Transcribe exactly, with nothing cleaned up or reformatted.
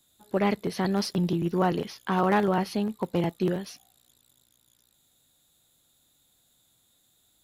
por artesanos individuales, ahora lo hacen cooperativas.